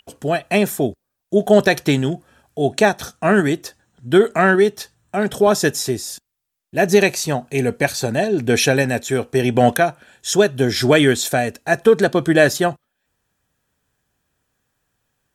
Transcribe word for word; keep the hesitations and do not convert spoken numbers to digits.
point info ou contactez-nous au quatre un huit, deux un huit, un trois sept six. La direction et le personnel de Chalet Nature Péribonka souhaitent de joyeuses fêtes à toute la population